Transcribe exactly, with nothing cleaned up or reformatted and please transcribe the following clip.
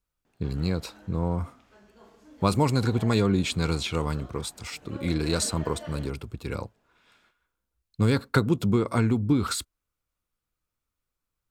Или нет, но возможно, это какое-то моё личное разочарование просто, что или я сам просто надежду потерял. Но я как будто бы о любых с